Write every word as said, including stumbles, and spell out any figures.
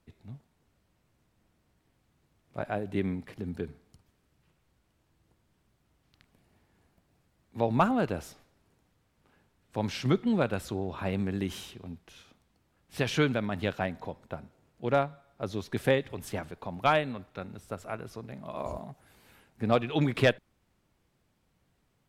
Ne? Bei all dem Klimbim. Warum machen wir das? Warum schmücken wir das so heimelig? Und es ist ja schön, wenn man hier reinkommt dann, oder? Also es gefällt uns, ja, wir kommen rein und dann ist das alles so ein Ding, oh, genau den umgekehrten.